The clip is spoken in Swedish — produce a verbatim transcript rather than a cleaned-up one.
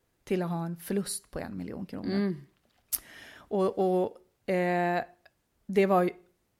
till att ha en förlust på en miljon kronor. Mm. Och, och eh, det var ju